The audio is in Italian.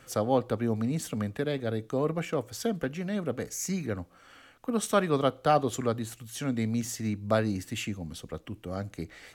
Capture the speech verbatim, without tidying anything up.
Stavolta primo ministro, mentre Reagan e Gorbaciov, sempre a Ginevra, beh, siglano quello storico trattato sulla distruzione dei missili balistici, come soprattutto anche